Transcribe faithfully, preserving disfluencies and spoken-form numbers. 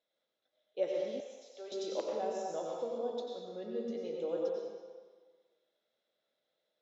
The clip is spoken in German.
Er fließt durch die Oblast Nowgorod und mündet in den dort